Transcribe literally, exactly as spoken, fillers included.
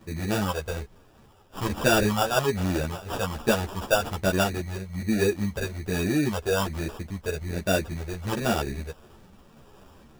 Pensare all'allegria, ma siamo stiamo soltanto parlando di, di dire imprenditoria, ma però di tutte le priorità del giornale.